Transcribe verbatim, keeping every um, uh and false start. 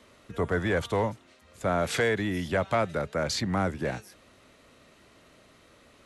Το παιδί αυτό θα φέρει για πάντα τα σημάδια